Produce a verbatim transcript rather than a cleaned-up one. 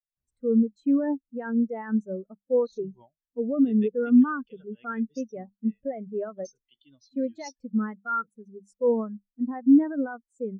to a mature, young damsel of forty, a woman with a remarkably fine figure, and plenty of it. She rejected my advances with scorn, and I have never loved since.